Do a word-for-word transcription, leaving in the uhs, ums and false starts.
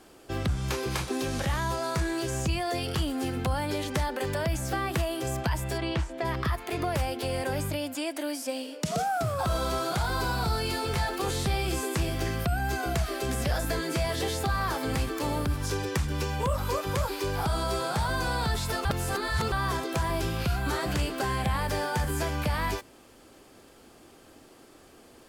Не брал он ни силой и ни бой, лишь добротой своей спас туриста от прибоя, герой среди друзей. О, юнга пушистик, к звездам держишь славный путь. О, чтоб пацанам бабай могли порадоваться как.